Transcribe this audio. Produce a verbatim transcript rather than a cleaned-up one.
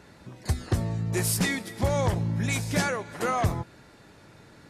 Det är slut på blickar och bra.